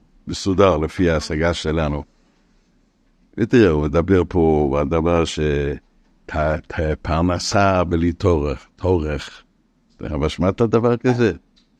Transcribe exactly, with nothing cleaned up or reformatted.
מסודר לפי ההשגה שלנו. ותראה, הוא מדבר פה על דבר שפרנסה בלי תורך, תורך. אתה משמעת דבר כזה?